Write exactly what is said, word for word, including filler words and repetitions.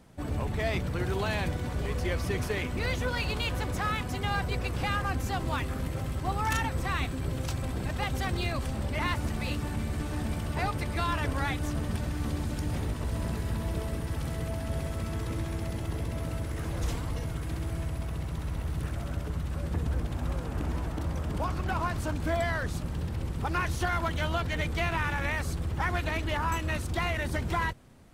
Okay, clear to land. J T F six eight. Usually you need some time to know if you can count on someone. Well, we're out of time. I bet's on you. It has to be. I hope to God I'm right. Welcome to Hudson Piers. I'm not sure what you're looking to get out of this. Everything behind this gate is a god...